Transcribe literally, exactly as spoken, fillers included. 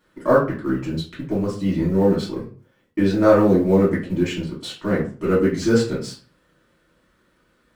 In the Arctic regions, people must eat enormously. It is not only one of the conditions of strength, but of existence.